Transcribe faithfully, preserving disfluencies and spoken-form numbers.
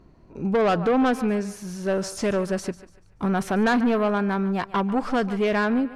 Bola doma, sme s, s dcerou zase, ona sa nahnevala na mňa a buchla dverami